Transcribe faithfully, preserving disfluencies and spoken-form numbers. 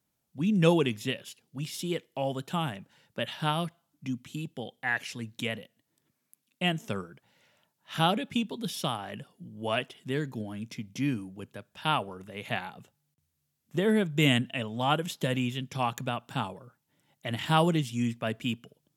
We know it exists. We see it all the time. But how do people actually get it? And third, how do people decide what they're going to do with the power they have? There have been a lot of studies and talk about power and how it is used by people.